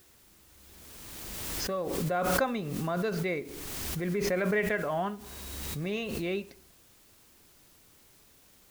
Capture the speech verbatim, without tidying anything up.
So the upcoming Mother's Day will be celebrated on May eighth